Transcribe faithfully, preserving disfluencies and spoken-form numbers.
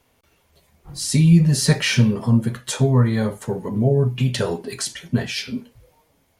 See the section on Victoria for a more detailed explanation.